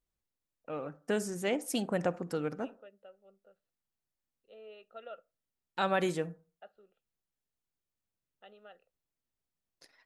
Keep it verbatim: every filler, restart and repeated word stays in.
Oh, entonces, ¿eh? cincuenta puntos, ¿verdad? Cincuenta puntos. Eh, color, Amarillo. azul. Animal,